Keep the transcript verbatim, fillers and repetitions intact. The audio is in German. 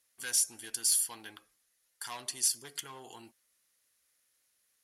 Westen wird es von den Countys Wicklow und